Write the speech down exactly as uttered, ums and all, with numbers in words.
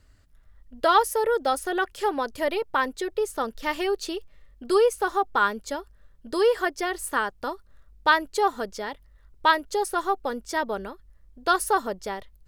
ଦଶ ରୁ ଦଶ ଲକ୍ଷ ମଧ୍ୟରେ ପାଞ୍ଚୋଟି ସଂଖ୍ୟା ହେଉଛି, ଦୁଇଶହ ପାଞ୍ଚ, ଦୁଇ ହଜାର ସାତ, ପାଞ୍ଚ ହଜାର, ପାଞ୍ଚଶହ ପଞ୍ଚାବନ, ଦଶ ହଜାର ।